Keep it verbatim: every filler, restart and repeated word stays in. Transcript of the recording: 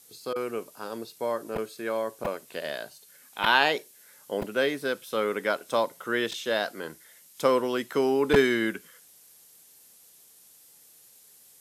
Episode of I'm a Spartan O C R podcast. Alright, on today's episode, I got to talk to Chris Chapman. Totally cool dude.